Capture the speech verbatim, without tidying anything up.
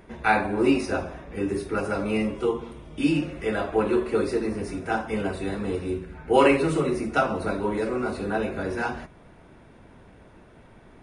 agudiza el desplazamiento y el apoyo que hoy se necesita en la ciudad de Medellín. Por eso solicitamos al gobierno nacional en cabeza